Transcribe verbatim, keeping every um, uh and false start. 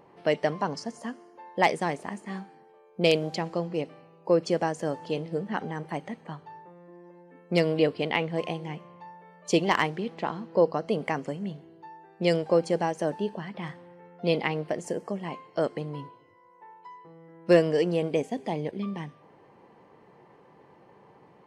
với tấm bằng xuất sắc, lại giỏi xã giao, nên trong công việc cô chưa bao giờ khiến Hướng Hạo Nam phải thất vọng. Nhưng điều khiến anh hơi e ngại chính là anh biết rõ cô có tình cảm với mình, nhưng cô chưa bao giờ đi quá đà, nên anh vẫn giữ cô lại ở bên mình. Vương ngữ nhiên để sấp tài liệu lên bàn.